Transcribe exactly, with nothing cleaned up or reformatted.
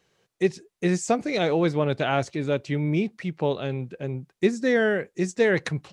it's it's something I always wanted to ask, is that you meet people and and is there is there a complete